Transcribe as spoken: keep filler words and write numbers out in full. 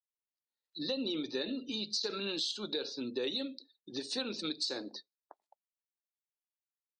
Llan yimdanen i yettamnen s tudert n dayem deffir n tmettant.